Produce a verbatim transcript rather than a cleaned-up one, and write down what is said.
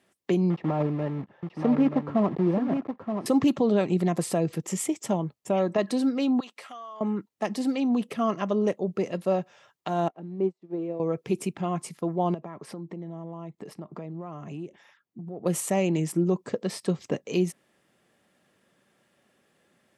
binge moment. Some people can't do that. Some people can't. Some people don't even have a sofa to sit on. So that doesn't mean we can't. That doesn't mean we can't have a little bit of a uh, a misery or a pity party for one about something in our life that's not going right. What we're saying is, look at the stuff that is.